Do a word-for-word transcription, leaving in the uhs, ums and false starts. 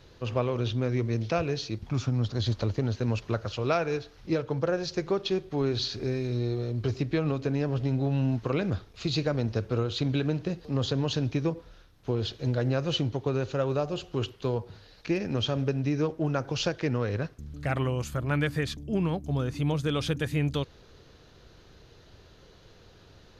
Los valores medioambientales, incluso en nuestras instalaciones tenemos placas solares, y al comprar este coche pues eh, en principio no teníamos ningún problema físicamente, pero simplemente nos hemos sentido pues engañados y un poco defraudados, puesto que nos han vendido una cosa que no era. Carlos Fernández es uno, como decimos, de los setecientos